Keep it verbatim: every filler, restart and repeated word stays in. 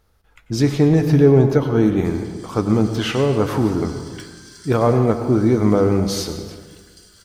Zik-nni tilawin tiqbayliyin xedment ticraḍ ɣef udem, iɣallen akked yidmaren-nsent.